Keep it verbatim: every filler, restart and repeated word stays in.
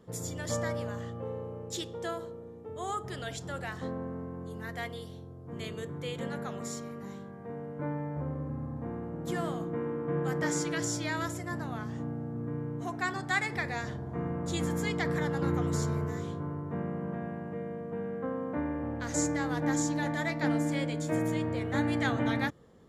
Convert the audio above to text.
土の下にはきっと多くの人がいまだに眠っているのかもしれない。今日私が幸せなのは他の誰かが傷ついたからなのかもしれない。明日私が誰かのせいで傷ついて涙を流す